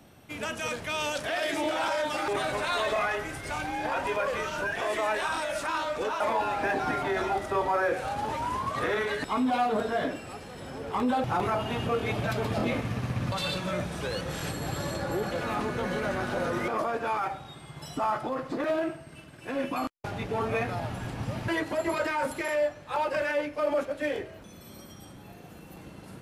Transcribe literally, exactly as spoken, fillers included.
আদিবাসী সম্প্রদায় এবং দেশটিকে মুক্ত করে এই আমজাদ হোসেন আমরা আমরা তীব্র চিন্তা করছি তা করছেন এই বাংলাদেশটি করবেন এই প্রতিবাদে আজকে আমাদের এই কর্মসূচি